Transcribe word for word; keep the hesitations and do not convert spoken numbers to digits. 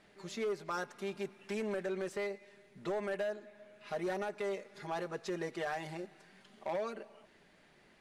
खुशी है इस बात की कि तीन मेडल में से दो मेडल हरियाणा के हमारे बच्चे लेके आए हैं और